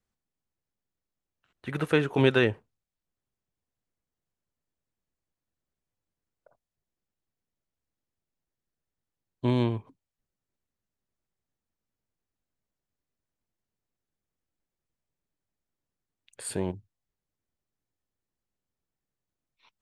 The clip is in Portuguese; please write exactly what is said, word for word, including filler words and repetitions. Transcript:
O que que tu fez de comida aí? Hum, sim.